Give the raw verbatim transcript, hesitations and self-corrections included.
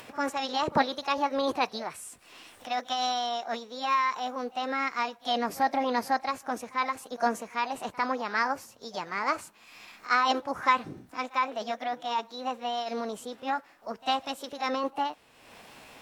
Responsabilidades políticas y administrativas. Creo que hoy día es un tema al que nosotros y nosotras, concejalas y concejales, estamos llamados y llamadas a empujar, alcalde. Yo creo que aquí desde el municipio, usted específicamente